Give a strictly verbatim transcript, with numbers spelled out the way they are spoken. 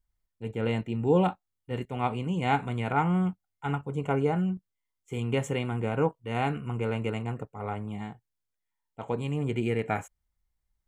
Gejala yang timbul dari tungau ini ya menyerang anak kucing kalian sehingga sering menggaruk dan menggeleng-gelengkan kepalanya. Takutnya ini menjadi iritasi.